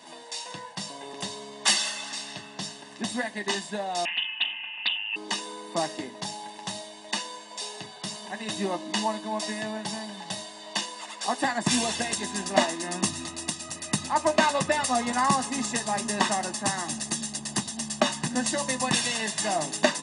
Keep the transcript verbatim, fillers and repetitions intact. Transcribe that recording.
This record is, uh, fuck it. I need you up. You want to go up there with me? I'm trying to see what Vegas is like, you know? I'm from Alabama, you know? I don't see shit like this all the time. So show me what it is, though.